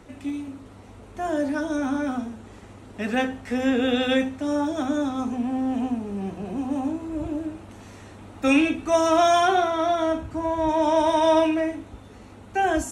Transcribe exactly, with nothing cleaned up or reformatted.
की तरह रखता हूँ तुमको आँखों में